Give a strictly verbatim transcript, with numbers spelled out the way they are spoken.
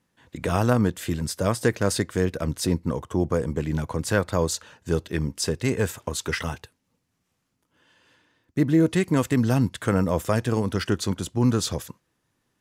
Die Gala mit vielen Stars der Klassikwelt am zehnten Oktober im Berliner Konzerthaus wird im Z D F ausgestrahlt. Bibliotheken auf dem Land können auf weitere Unterstützung des Bundes hoffen.